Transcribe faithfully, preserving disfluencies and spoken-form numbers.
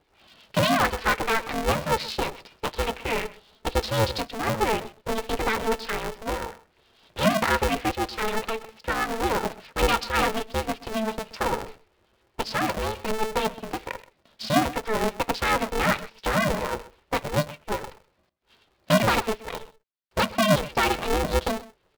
Today I want to talk about a mental shift that can occur if you change just one word when you think about your child's will. Parents often refer to a child as strong-willed when that child refuses to do what he's told. But Charlotte Mason would beg to differ. She would propose that the child is not strong-willed, but weak-willed. Think about it this way. Let's say you started a new meeting.